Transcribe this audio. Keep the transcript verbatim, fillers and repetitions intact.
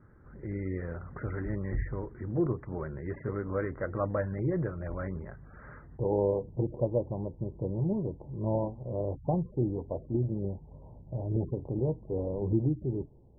и, к сожалению, еще и будут войны. Если вы говорите о глобальной ядерной войне, то предсказать нам это никто не может, но санкции ее последние несколько лет увеличились